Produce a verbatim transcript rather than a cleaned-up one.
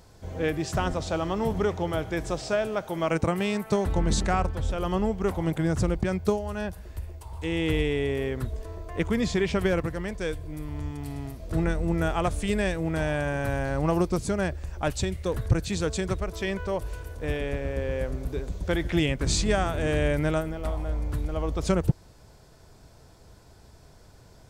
Eh, distanza sella manubrio, come altezza sella, come arretramento, come scarto sella manubrio, come inclinazione piantone e, e quindi si riesce ad avere praticamente mh, un, un, alla fine un, una valutazione al cento, precisa al cento per cento eh, per il cliente, sia eh, nella, nella, nella valutazione